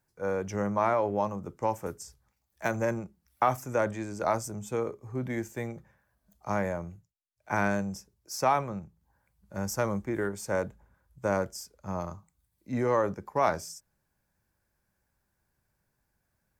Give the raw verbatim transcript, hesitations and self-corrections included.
uh, Jeremiah or one of the prophets. And then after that, Jesus asked them, so who do you think I am? And Simon, uh, Simon Peter said that uh, you are the Christ.